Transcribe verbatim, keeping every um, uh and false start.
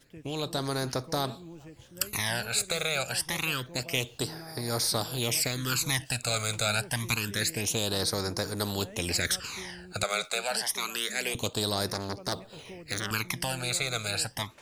Mulla on tämmönen tota, stereo, stereopaketti, jossa, jossa on myös nettitoimintaa näiden perinteisten C D-soitenten ynnä muiden lisäksi. Ja tämä nyt ei varsinaisesti ole niin älykotilaite, mutta esimerkki toimii siinä mielessä, että